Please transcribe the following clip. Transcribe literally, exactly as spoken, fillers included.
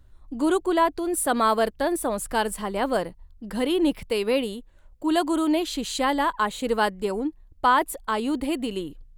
गुरुकुलातून समावर्तन संस्कार झाल्यावर घरी निघतेवेळी कुलगुरूने शिष्याला आशीर्वाद देऊन पाच आयुधे दिली.